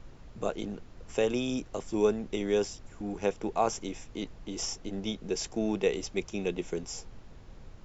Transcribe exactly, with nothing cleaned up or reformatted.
but in fairly affluent areas you have to ask if IT is indeed the school that is making the difference